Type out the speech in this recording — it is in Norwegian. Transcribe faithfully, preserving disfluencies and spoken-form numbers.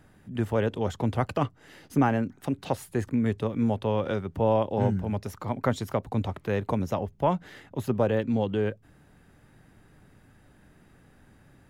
du får et årskontrakt da, som er en fantastisk måte, måte å øve på, og mm. på en måte ska, kanskje skape kontakter, komme seg opp på, og så bare må du